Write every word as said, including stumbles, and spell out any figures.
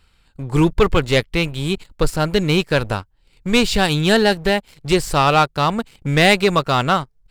Group प्रोजैक्टें गी पसंद नेईं करदा। म्हेशा इ'यां लगदा ऐ जे सारा कम्म में गै मकाना आं।